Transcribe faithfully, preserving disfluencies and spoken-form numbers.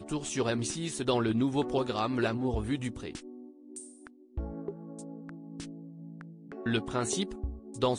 retour sur M six dans le nouveau programme L'amour vu du près. Le principe ? Dans